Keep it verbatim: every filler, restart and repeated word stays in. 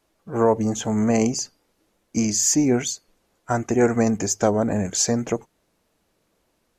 Robinson Mays y Sears anteriormente estaban en el centro.